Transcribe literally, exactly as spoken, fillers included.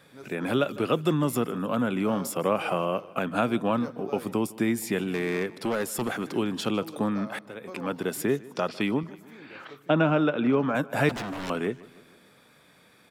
يعني هلأ بغض النظر إنه أنا اليوم صراحة I'm having one of those days يلي بتوعي الصبح بتقول إن شاء الله تكون احترقت المدرسة، بتعرفيون؟ أنا هلأ اليوم هيدي نهاري